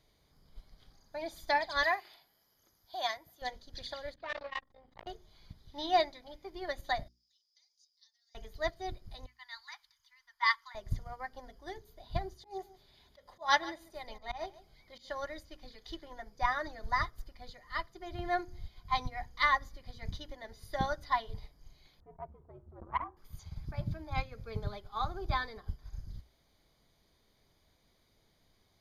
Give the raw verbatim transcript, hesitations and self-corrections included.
We're going to start on our hands. You want to keep your shoulders down, your abs in tight. Knee underneath of you is slightly bent. Leg is lifted, and you're going to lift through the back leg. So we're working the glutes, the hamstrings, the quad and the standing leg, the shoulders because you're keeping them down, and your lats because you're activating them, and your abs because you're keeping them so tight. Your back is nice and relaxed. Right from there, you bring the leg all the way down and up.